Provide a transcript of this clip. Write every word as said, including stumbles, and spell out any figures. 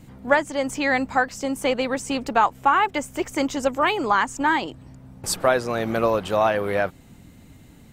Residents here in Parkston say they received about five to six inches of rain last night. Surprisingly, middle of July, we have